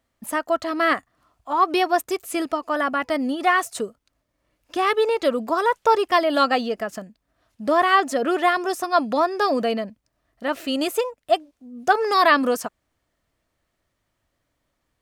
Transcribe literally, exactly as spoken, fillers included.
भान्साकोठामा अव्यवस्थित शिल्पकलाबाट निराश छु। क्याबिनेटहरू गलत तरिकाले लगाइएका छन्, दराजहरू राम्रोसँग बन्द हुँदैनन्, र फिनिसिङ एकदम नराम्रो छ।